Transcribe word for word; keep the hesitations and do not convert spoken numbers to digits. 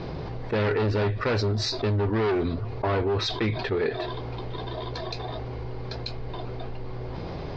There is a presence in the room. I will speak to it.